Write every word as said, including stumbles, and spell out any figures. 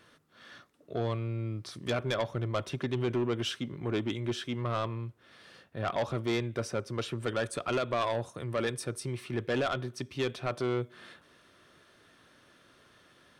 Und wir hatten ja auch in dem Artikel, den wir darüber geschrieben oder über ihn geschrieben haben, ja auch erwähnt, dass er zum Beispiel im Vergleich zu Alaba auch in Valencia ziemlich viele Bälle antizipiert hatte.